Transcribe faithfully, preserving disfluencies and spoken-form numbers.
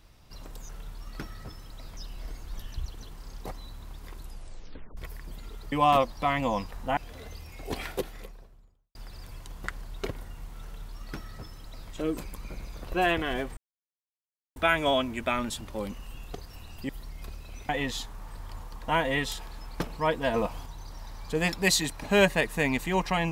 You are bang on. That so, there now, bang on your balancing point. You, that is, that is, right there, look. So this, this is perfect thing. If you're trying